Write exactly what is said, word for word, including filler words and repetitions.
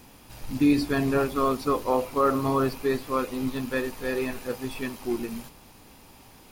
These vendors also offered more space for engine periphery and efficient cooling.